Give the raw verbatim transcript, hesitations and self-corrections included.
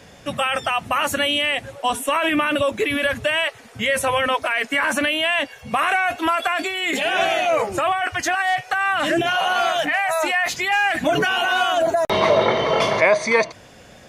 काढ़ता पास नहीं है और स्वाभिमान को गिरवी रखते हैं, ये सवर्णों का इतिहास नहीं है। भारत माता की सवर्ण पिछड़ा एकता, एस सी एस टी मुर्दाबाद। S C S